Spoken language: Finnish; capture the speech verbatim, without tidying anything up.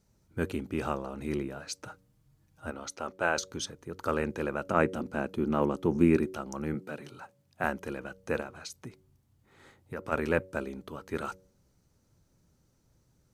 Mökin pihalla on hiljaista. Ainoastaan pääskyset, jotka lentelevät aitan päätyyn naulatun viiritangon ympärillä, ääntelevät terävästi. Ja pari leppälintua tirahtaa.